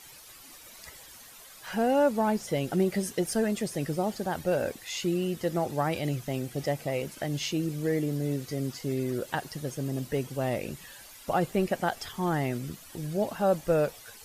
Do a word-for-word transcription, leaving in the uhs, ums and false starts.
Her writing, I mean, because it's so interesting, because after that book, she did not write anything for decades, and she really moved into activism in a big way. But I think at that time, what her book